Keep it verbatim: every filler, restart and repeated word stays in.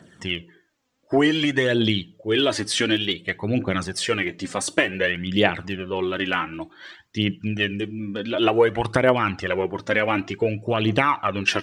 quell'idea lì, quella sezione lì, che è comunque una sezione che ti fa spendere miliardi di dollari l'anno, ti, de, de, la vuoi portare avanti, la vuoi portare avanti con qualità ad un certo